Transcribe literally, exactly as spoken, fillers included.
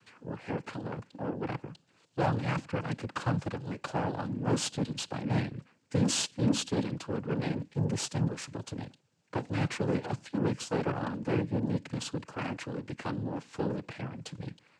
Long after I could confidently call on most students by name, this new student would remain indistinguishable to me. But naturally, a few weeks later on, their uniqueness would gradually become more fully apparent to me,